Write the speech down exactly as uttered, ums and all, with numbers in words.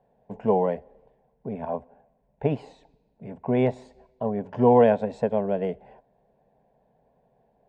of glory. We have peace, we have grace, and we have glory, as I said already.